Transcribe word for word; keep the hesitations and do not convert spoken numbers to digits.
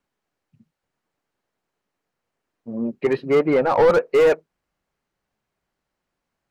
Chris Gayle ही है ना, और ए,